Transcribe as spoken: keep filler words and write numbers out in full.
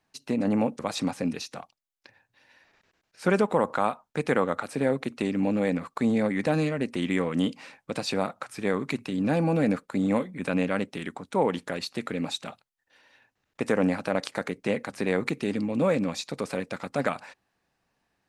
して何も飛ばしませんでした。それどころか、ペテロが割礼を受けている者への福音を委ねられているように、私は割礼を受けていない者への福音を委ねられていることを理解してくれました。ペテロに働きかけて割礼を受けている者への使徒とされた方が、